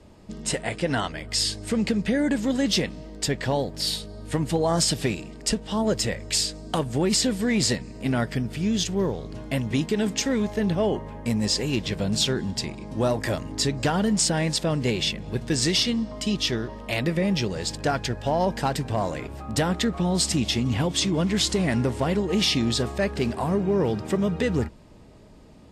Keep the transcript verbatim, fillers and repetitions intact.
to economics, from comparative religion to cults, from philosophy to politics. A voice of reason in our confused world and beacon of truth and hope in this age of uncertainty. Welcome to God and Science Foundation with physician, teacher, and evangelist Doctor Paul Katupali. Doctor Paul's teaching helps you understand the vital issues affecting our world from a biblical